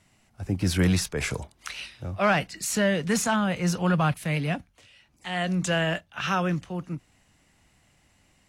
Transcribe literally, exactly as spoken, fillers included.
I think is really special. Yeah. All right. So this hour is all about failure and uh, how important